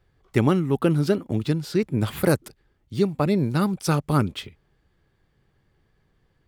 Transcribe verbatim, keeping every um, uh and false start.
تمن لوٗکن ہنزن اوٚنگجن سۭتۍ نفرت یم پنٕنۍ نَم ژاپان چھِ ۔